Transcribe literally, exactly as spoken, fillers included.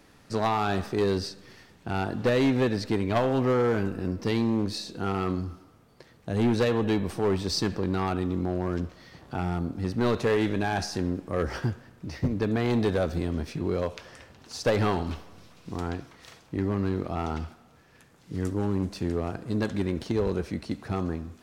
life is uh, David is getting older, and, and things um, that he was able to do before he's just simply not anymore. And um, his military even asked him, or demanded of him, if you will, stay home. Right? You're going to uh, you're going to uh, end up getting killed if you keep coming.